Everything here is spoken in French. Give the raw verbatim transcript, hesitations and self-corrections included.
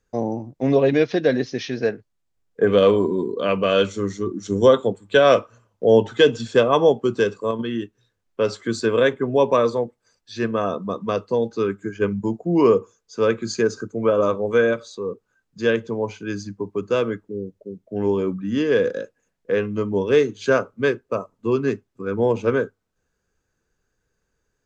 On, on aurait mieux fait de la laisser chez elle. Eh ben, euh, ah bah, je, je, je vois qu'en tout cas, en tout cas différemment peut-être, hein, mais parce que c'est vrai que moi, par exemple, j'ai ma, ma, ma tante euh, que j'aime beaucoup. euh, c'est vrai que si elle serait tombée à la renverse euh, directement chez les hippopotames et qu'on qu'on, qu'on l'aurait oubliée, elle, elle ne m'aurait jamais pardonné, vraiment jamais.